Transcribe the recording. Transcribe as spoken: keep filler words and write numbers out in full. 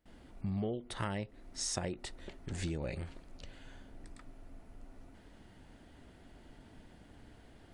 multi-site viewing.